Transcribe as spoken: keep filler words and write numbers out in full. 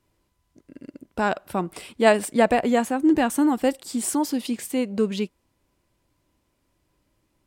Enfin, il y a, y, a, y a certaines personnes, en fait, qui, sans se fixer d'objectifs,